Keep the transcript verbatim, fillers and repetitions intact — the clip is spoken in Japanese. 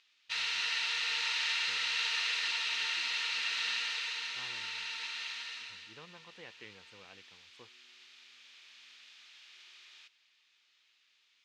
多分いろんなことやってるのはすごいあるかも。そう